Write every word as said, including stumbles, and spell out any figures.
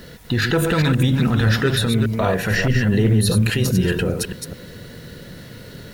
Die Stiftungen bieten Unterstützung bei verschiedenen Lebens- und Krisensituationen.